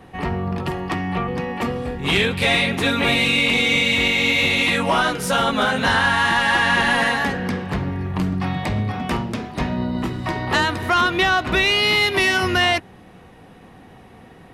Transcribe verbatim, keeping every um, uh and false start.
You came to me one summer night, and from your beam